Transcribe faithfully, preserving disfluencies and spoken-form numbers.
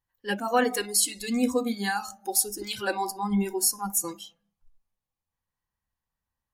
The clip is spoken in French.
La parole est à Monsieur Denis Robiliard pour soutenir l'amendement numéro cent vingt-cinq.